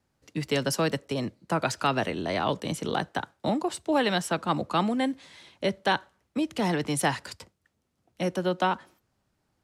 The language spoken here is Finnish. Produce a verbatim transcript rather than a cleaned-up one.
Yhtiöltä soitettiin takas kaverille ja oltiin sillä, että onko puhelimessa Kamu Kamunen, että mitkä helvetin sähköt? Että tota,